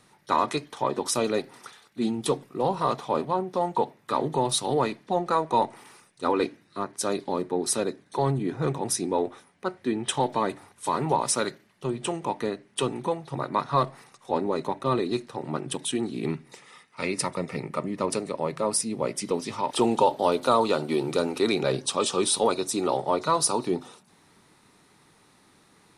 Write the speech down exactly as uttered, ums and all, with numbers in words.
打擊台獨勢力，連續攞下台灣當局九個所謂邦交國，有力壓制外部勢力干預香港事務，不斷挫敗反華勢力對中國嘅進攻同埋抹黑，捍衛國家利益同民族尊嚴。喺習近平敢於鬥爭嘅外交思維指導之下，中國外交人員近幾年嚟採取所謂嘅戰狼外交手段。